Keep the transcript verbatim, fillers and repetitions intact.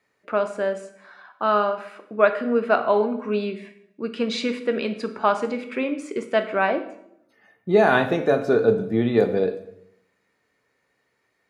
process of working with our own grief, we can shift them into positive dreams. Is that right? Yeah, I think that's a, a, the beauty of it.